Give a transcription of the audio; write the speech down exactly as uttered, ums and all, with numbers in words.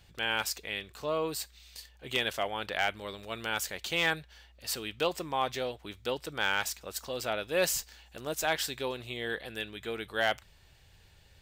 mask and close. Again, if I wanted to add more than one mask, I can. So we've built the module, we've built the mask. Let's close out of this, and let's actually go in here, and then we go to grab